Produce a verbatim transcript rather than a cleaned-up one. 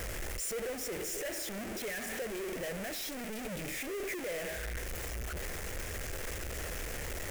C'est dans cette station qu'est installée la machinerie du funiculaire.